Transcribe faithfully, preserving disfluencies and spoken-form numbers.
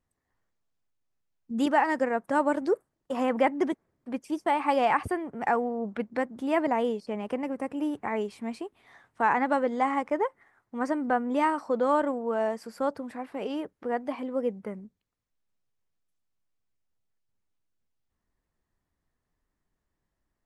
دي بقى انا جربتها برضو. هي بجد بت... بتفيد في اي حاجه، هي احسن او بتبدليها بالعيش، يعني كأنك بتاكلي عيش ماشي. فانا ببلها كده، ومثلا بمليها خضار وصوصات ومش عارفه ايه، بجد حلوه جدا.